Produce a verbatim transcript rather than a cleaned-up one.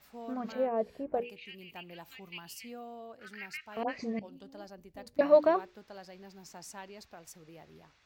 मुझे आज की perquè tinguin també la formació. És un espai on totes les entitats poden trobar totes les eines necessàries per al seu dia a dia.